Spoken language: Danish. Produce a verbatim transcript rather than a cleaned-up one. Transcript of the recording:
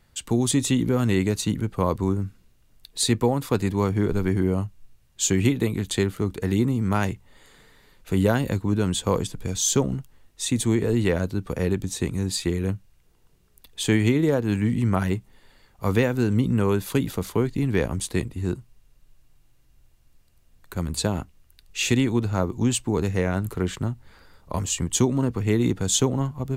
positive og negative påbud. Se bort fra det, du har hørt og vil høre. Søg helt enkelt tilflugt alene i mig, for jeg er guddoms højeste person, situeret i hjertet på alle betingede sjæle. Søg helhjertet ly i mig, og vær ved min nåde fri for frygt i enhver omstændighed. Kommentar. Shri Udhav udspurgte Herren Krishna om symptomerne på hellige personer og